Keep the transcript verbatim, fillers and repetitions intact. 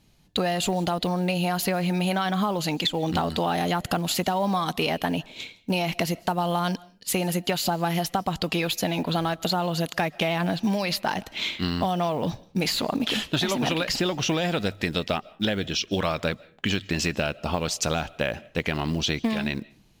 ja suuntautunut niihin asioihin, mihin aina halusinkin suuntautua ja jatkanut sitä omaa tietäni, niin ehkä sitten tavallaan siinä sitten jossain vaiheessa tapahtuikin just se, niin kuin sanoit tuossa alussa, että kaikkea ei aina muista, että mm. on ollut Miss Suomikin. No silloin kun, sulle, silloin kun sulle ehdotettiin tota levytysuraa tai kysyttiin sitä, että haluaisit sä lähteä tekemään musiikkia, mm. niin